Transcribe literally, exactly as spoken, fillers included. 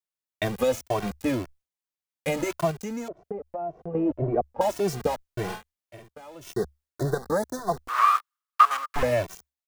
and verse forty-two. And they continued steadfastly in the apostles' doctrine and fellowship, in the breaking of bread and in prayers.